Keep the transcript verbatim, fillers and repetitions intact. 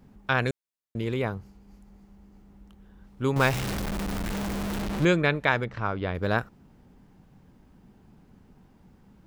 อ่านนี้หรือยังรู้ไหมเรื่องนั้นกลายเป็นข่าวใหญ่ไปแล้ว